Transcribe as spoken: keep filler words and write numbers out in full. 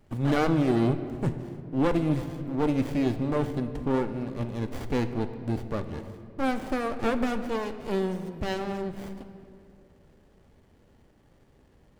Namiri, what do you what do you see as most important and, and at stake with this budget? Well, so our budget is balanced